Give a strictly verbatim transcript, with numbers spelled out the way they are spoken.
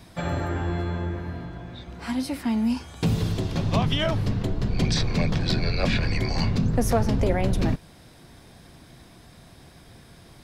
How did you find me? Love you. Once a month isn't enough anymore. This wasn't the arrangement.